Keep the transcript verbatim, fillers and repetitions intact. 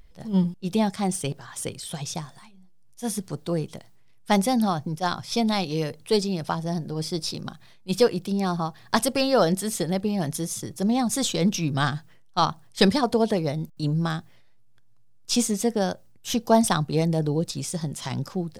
的，嗯，一定要看谁把谁摔下来，这是不对的。反正哈，你知道现在也最近也发生很多事情嘛，你就一定要哈啊，这边有人支持，那边有人支持，怎么样？是选举嘛？啊，选票多的人赢吗？其实这个去观赏别人的逻辑是很残酷的。